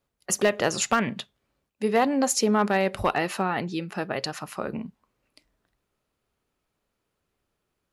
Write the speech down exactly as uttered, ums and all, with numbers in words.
Es bleibt also spannend. Wir werden das Thema bei ProAlpha in jedem Fall weiter verfolgen.